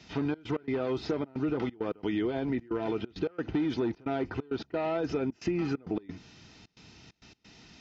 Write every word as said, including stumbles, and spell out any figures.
From News Radio seven hundred W R W and meteorologist Eric Beasley, tonight clear skies, unseasonably